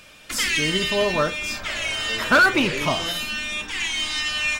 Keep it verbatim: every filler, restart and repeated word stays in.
J D four works. Kirby Puff!